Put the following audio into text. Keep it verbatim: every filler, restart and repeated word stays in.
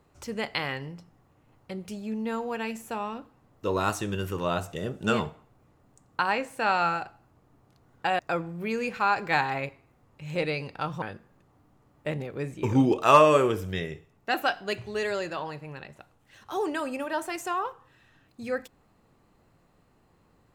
to the end, and do you know what I saw? The last few minutes of the last game? No. Yeah. I saw a, a really hot guy hitting a home run, and it was you. Who? Oh, it was me. That's like literally the only thing that I saw. Oh, no, you know what else I saw? Your